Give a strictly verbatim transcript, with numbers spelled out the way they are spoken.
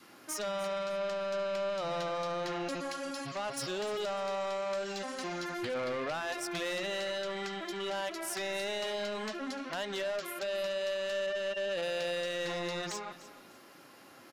sun for too long. Your eyes gleam like tin, and your face